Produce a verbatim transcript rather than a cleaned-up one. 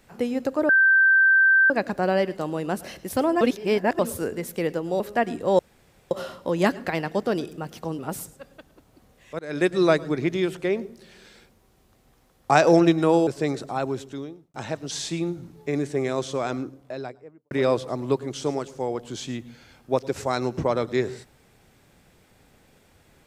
っていうところが語られると思います。でその中でラコスですけれども、ふたりを厄介なことに巻き込んでいます。But a little like with Hideous game, I only know the things I was doing. I haven't seen anything else, so I'm like everybody else. I'm looking so much forward to see what the final product is.